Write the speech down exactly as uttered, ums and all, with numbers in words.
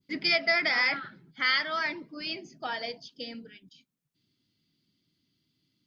Educated at Harrow and Queen's College, Cambridge.